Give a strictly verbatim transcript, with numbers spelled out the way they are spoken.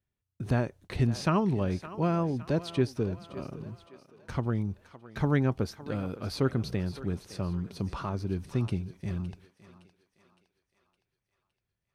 that can sound like, well, that's just a um, covering covering up a, a, a circumstance with some some positive thinking, and